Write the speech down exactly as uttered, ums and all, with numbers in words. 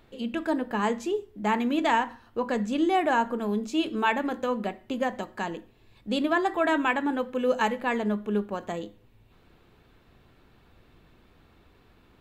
ఇటుకను కాల్చి దానిమీద ఒక జిల్లేడు ఆకును ఉంచి మడమతో గట్టిగా తొక్కాలి. దీనివల్ల కూడా మడమ నొప్పులు, అరికాళ్ల నొప్పులు పోతాయి.